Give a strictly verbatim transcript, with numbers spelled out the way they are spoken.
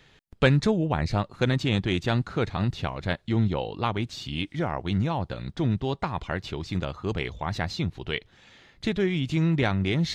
本周五晚上，河南建业队将客场挑战拥有拉维奇、热尔维尼奥等众多大牌球星的河北华夏幸福队。这对于已经两连胜